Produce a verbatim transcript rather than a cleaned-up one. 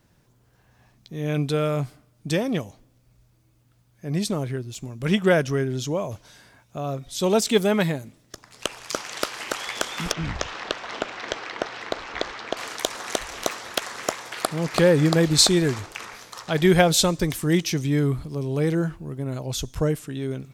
And uh, Daniel. And he's not here this morning, but he graduated as well. Uh, so let's give them a hand. Okay, you may be seated. I do have something for each of you a little later. We're going to also pray for you in